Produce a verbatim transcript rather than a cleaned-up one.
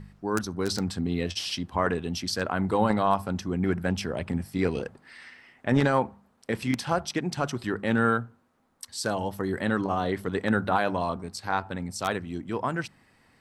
words of wisdom to me as she parted, and she said, "I'm going off into a new adventure. I can feel it." And you know, if you touch, get in touch with your inner self or your inner life or the inner dialogue that's happening inside of you, you'll understand